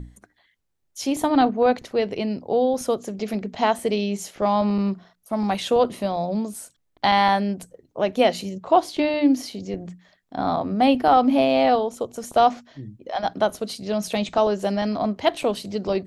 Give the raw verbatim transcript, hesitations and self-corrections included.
she's someone I've worked with in all sorts of different capacities from from my short films. And like, yeah, she did costumes, she did um, makeup, hair, all sorts of stuff. Mm. And that's what she did on Strange Colors. And then on Petrol, she did like